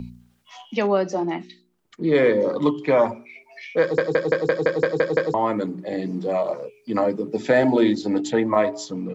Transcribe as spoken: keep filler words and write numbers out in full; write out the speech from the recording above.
your words on it. Yeah, look, uh, time and, and uh, you know, the, the families and the teammates and the